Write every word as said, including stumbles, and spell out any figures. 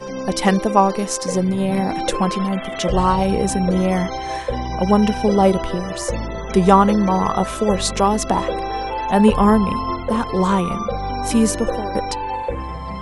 A tenth of August is in the air, a twenty-ninth of July is in the air. A wonderful light appears. The yawning maw of force draws back, and the army, that lion, sees before it